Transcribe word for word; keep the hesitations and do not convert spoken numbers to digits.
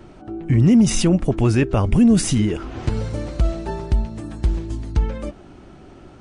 Une émission proposée par Bruno Cyr.